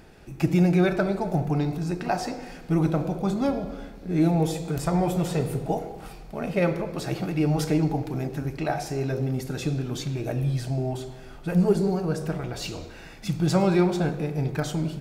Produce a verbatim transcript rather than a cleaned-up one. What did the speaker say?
que tienen que ver también con componentes de clase, pero que tampoco es nuevo. Digamos, si pensamos, no sé, en Foucault, por ejemplo, pues ahí veríamos que hay un componente de clase, la administración de los ilegalismos, o sea, no es nueva esta relación. Si pensamos, digamos, en, en el caso mexicano,